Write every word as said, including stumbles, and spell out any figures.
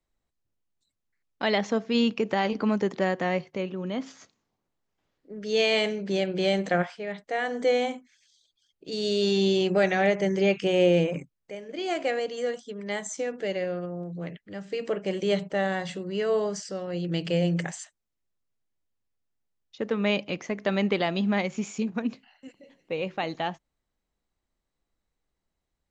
Hola Sofi, ¿qué tal? ¿Cómo te trata este lunes? Bien, bien, bien, trabajé bastante y bueno, ahora tendría que, tendría que haber ido al gimnasio, pero bueno, no fui porque el día está lluvioso y me quedé en casa. Yo tomé exactamente la misma decisión, pegué faltas.